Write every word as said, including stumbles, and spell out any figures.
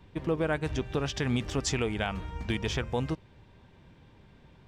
বিপ্লবের আগে যুক্তরাষ্ট্রের মিত্র ছিল ইরান। দুই দেশের বন্ধু